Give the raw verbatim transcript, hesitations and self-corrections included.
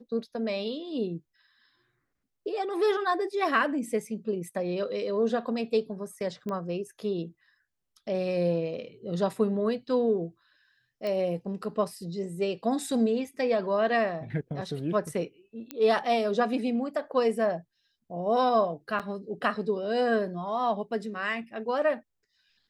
futuro também e e eu não vejo nada de errado em ser simplista. Eu eu já comentei com você, acho que uma vez, que, eh, eu já fui muito, eh, como que eu posso dizer? Consumista e agora acho que pode Consumista? ser e a é, eu já vivi muita coisa: "Ó, o carro o carro do ano, ó, roupa de marca", agora